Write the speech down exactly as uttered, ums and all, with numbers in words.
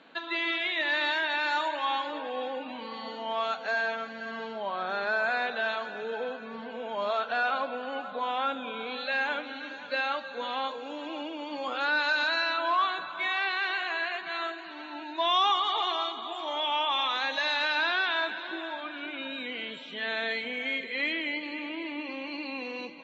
دِيَارَهُمْ وَأَمْوَالَهُمْ وَأَرْضًا لَّمْ تَطَئُوهَا وَكَانَ اللَّهُ عَلَىٰ كُلِّ شَيْءٍ